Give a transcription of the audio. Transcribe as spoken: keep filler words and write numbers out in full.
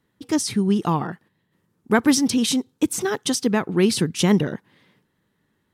make us who we are. Representation, it's not just about race or gender.